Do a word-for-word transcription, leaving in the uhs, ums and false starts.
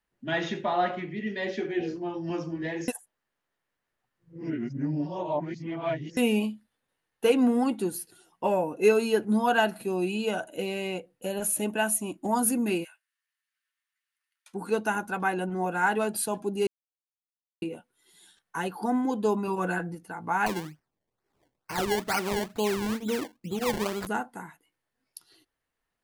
Mas te falar que vira e mexe eu vejo uma, umas mulheres. Sim, tem muitos. Ó, eu ia, no horário que eu ia, é, era sempre assim, onze e meia, porque eu estava trabalhando no horário, aí eu só podia ir. Aí, como mudou meu horário de trabalho, aí eu tá- agora estou indo duas horas da tarde.